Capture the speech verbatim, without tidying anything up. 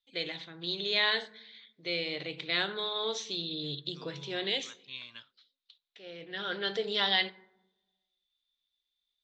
de las familias, de reclamos y, y Uh, me cuestiones imagino. que no, no tenía ganas